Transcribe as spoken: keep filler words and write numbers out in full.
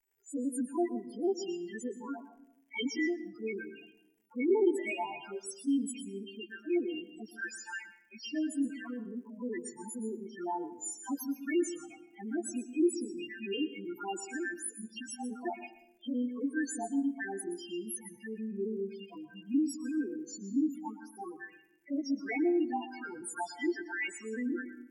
So it's important tool team does its work. Enter Grammarly. Grammarly's A I helps teams communicate clearly the first time. It shows you how unique words resonate with your audience, helps you brainstorm, and lets you instantly create and revise terms with just one click. Today, over seventy thousand teams and thirty million people have used Grammarly to move talks forward. Go to Grammarly dot com slash enterprise to learn more.